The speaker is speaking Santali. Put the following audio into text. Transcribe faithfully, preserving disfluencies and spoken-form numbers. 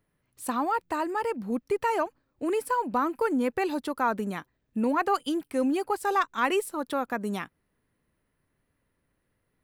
ᱥᱟᱶᱟᱨ ᱛᱟᱞᱢᱟ ᱨᱮ ᱵᱷᱩᱨᱛᱤ ᱛᱟᱭᱚᱢ ᱩᱱᱤ ᱥᱟᱶ ᱵᱟᱝᱠᱚ ᱧᱮᱯᱮᱞ ᱦᱚᱪᱚ ᱠᱟᱣᱫᱤᱧᱟ ᱾ ᱱᱚᱶᱟ ᱫᱚ ᱤᱧ ᱠᱟᱹᱢᱤᱭᱟᱹ ᱠᱚ ᱥᱟᱞᱟᱜ ᱟᱹᱲᱤᱥ ᱦᱚᱪᱚ ᱟᱠᱟᱫᱤᱧᱟᱹ ᱾